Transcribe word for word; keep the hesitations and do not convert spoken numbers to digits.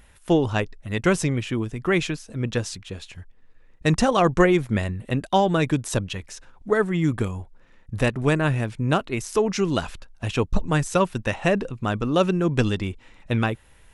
full height, and addressing Michau with a gracious and majestic gesture, "And tell our brave men, and all my good subjects, wherever you go, that when I have not a soldier left, I shall put myself at the head of my beloved nobility, and my